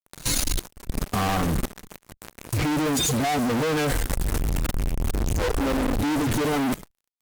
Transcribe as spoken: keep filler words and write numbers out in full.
Um, he didn't bag the winner. He didn't get him